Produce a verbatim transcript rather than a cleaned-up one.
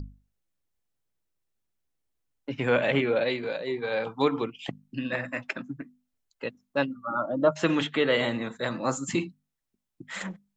ايوه ايوه ايوه ايوه بلبل. لا، كان كان استنى، نفس المشكله يعني، فاهم قصدي.